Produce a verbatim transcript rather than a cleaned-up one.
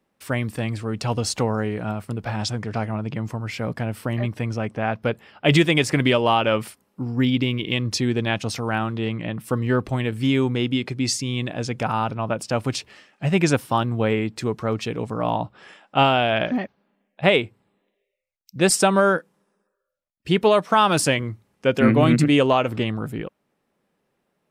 frame things where we tell the story uh, from the past. I think they're talking about the Game Informer show, kind of framing okay. things like that. But I do think it's going to be a lot of reading into the natural surrounding, and from your point of view, maybe it could be seen as a god and all that stuff, which I think is a fun way to approach it overall. Uh, right. Hey, this summer, people are promising that there are mm-hmm. going to be a lot of game reveals.